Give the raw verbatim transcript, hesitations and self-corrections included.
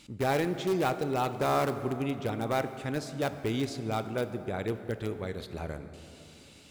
بیٛارٮ۪ن چھِ یا تہِ لاگ دار وُڑوٕنہِ جاناوار کھٮ۪نَس یا بیٚیِس لاگہٕ لد بیٛارٮ۪و پٮ۪ٹھٕ وایرس لاران۔